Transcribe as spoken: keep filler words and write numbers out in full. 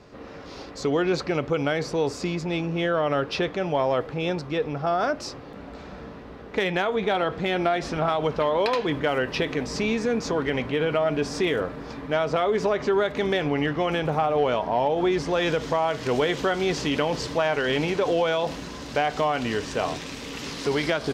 So we're just gonna put a nice little seasoning here on our chicken while our pan's getting hot. Okay, now we got our pan nice and hot with our oil. We've got our chicken seasoned, so we're gonna get it on to sear. Now, as I always like to recommend when you're going into hot oil, always lay the product away from you so you don't splatter any of the oil back onto yourself. So we got the